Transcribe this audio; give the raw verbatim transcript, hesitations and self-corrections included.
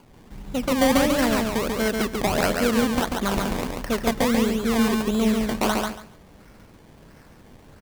เธอจะรู้ได้ไงล่ะเธอเธอติดต่อไว้เธอไม่กลับมาเธอก็ไปมีเพื่อนอยู่ที่นู่นใช่ปะ